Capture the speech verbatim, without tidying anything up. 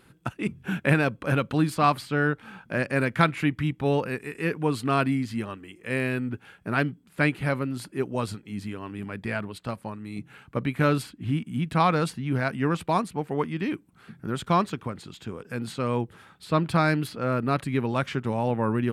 and a and a police officer and a country people, it, it was not easy on me. And and I'm thank heavens it wasn't easy on me. My dad was tough on me, but because he, he taught us that you have you're responsible for what you do, and there's consequences to it. And so sometimes, uh, not to give a lecture to all of our radio